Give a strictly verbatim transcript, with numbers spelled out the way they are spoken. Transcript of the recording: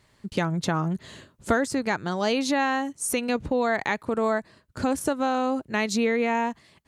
Pyeongchang. First, we've got Malaysia, Singapore, Ecuador, Kosovo, Nigeria,